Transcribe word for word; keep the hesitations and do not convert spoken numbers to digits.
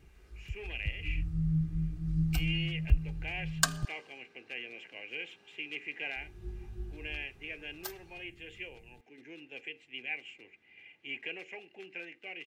s'ho mereix i, en tot cas, tal com es plantegen les coses, significarà una, diguem-ne, normalització en el conjunt de fets diversos i que no són contradictoris